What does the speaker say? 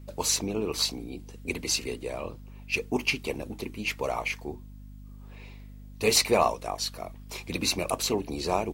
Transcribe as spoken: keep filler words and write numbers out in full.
osmělil snít, kdybys věděl, že určitě neutrpíš porážku? To je skvělá otázka. Kdybys měl absolutní záruku,